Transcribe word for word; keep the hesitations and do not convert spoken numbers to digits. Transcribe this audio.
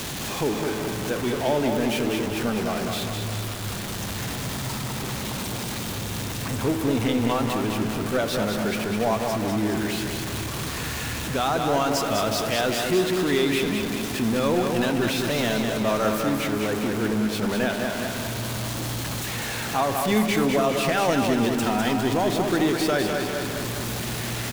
hope that we all eventually internalize and hopefully hang on to as we progress on our Christian walk through the years. God wants us, as His creation, to know and understand about our future, like we heard in the sermonette. Our future, while challenging at times, is also pretty exciting.